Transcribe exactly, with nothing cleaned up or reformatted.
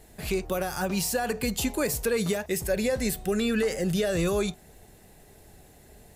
para avisar que Chico Estrella estaría disponible el día de hoy